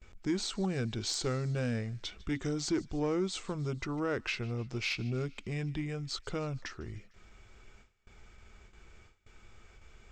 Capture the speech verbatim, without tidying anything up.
This wind is so named because it blows from the direction of the Chinook Indians' country.